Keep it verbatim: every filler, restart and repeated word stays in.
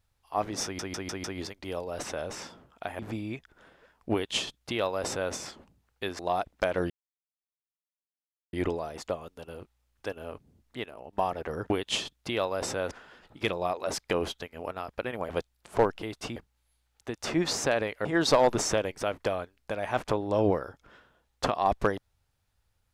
obviously using D L S S. I have V, which D L S S is a lot better utilized on than a than a you know a monitor, which D L S S you get a lot less ghosting and whatnot. But anyway, but four K T V, the two settings, or here's all the settings I've done that I have to lower to operate